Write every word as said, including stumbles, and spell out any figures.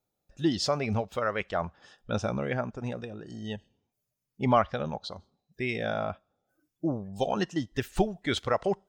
ett lysande inhopp förra veckan. Men sen har det ju hänt en hel del i, i marknaden också. Det är ovanligt lite fokus på rapport